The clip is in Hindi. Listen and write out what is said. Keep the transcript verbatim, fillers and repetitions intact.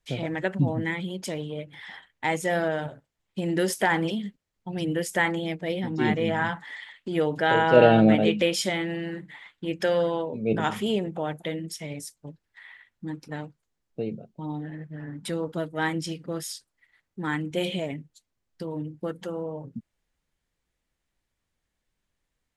है, मतलब हम्म, होना ही चाहिए एज अ हिंदुस्तानी। हम हिंदुस्तानी है भाई, जी हमारे जी जी। यहाँ योगा, कल्चर है हमारा एक। मेडिटेशन, ये तो बिल्कुल। काफी इम्पोर्टेंस है इसको, मतलब। सही बात। और जो भगवान जी को स- मानते हैं, तो उनको तो